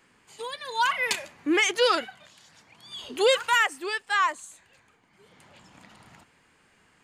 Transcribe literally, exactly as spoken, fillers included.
Go in the water. Dude, do it fast. Do it fast.